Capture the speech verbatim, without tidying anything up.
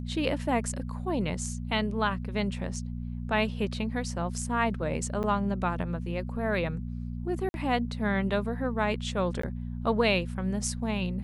She affects a coyness and lack of interest by hitching herself sideways along the bottom of the aquarium, with her head turned over her right shoulder away from the swain.